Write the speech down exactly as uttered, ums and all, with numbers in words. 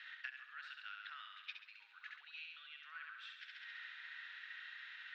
at progressive dot com to join the over twenty-eight million drivers